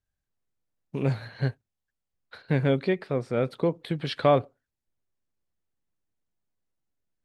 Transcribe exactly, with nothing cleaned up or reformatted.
Okay, krass. Ja, jetzt guck, typisch Karl.